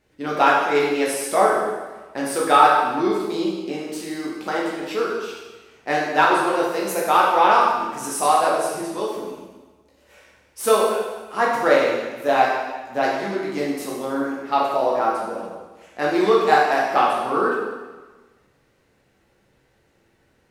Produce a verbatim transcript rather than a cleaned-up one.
You know, God created me as a starter. And so God moved me into planting a church. And that was one of the things that God brought out to me because I saw that was his will for me. So I pray that, that you would begin to learn how to follow God's will. And we look at, at God's word.